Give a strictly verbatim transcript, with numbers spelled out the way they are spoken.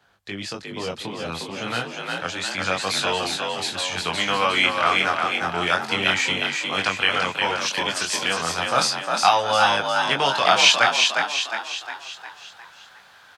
Tie výsledky boli absolútne zaslúžené. Každý z tých zápasov, myslím si, že dominovali a boli aktívnejší. Mali tam priemer okolo štyridsať striel na zápas, ale nebolo to až tak...